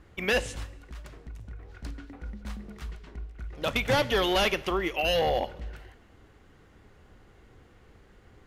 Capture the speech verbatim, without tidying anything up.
He missed. No, he grabbed your leg and threw you. Oh.